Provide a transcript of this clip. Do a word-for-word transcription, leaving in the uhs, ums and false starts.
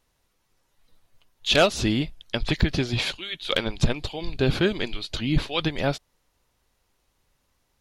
Chelsea entwickelte sich früh zu einem Zentrum der Filmindustrie vor dem Ersten